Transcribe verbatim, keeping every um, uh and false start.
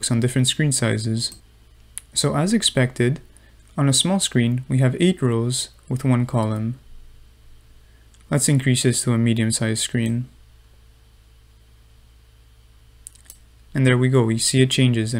on different screen sizes. So as expected, on a small screen, we have eight rows with one column. Let's increase this to a medium-sized screen. And there we go, we see it changes.